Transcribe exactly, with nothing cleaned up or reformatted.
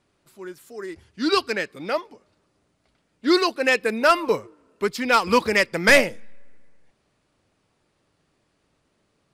for this forty, you're looking at the number. You're looking at the number, but you're not looking at the man.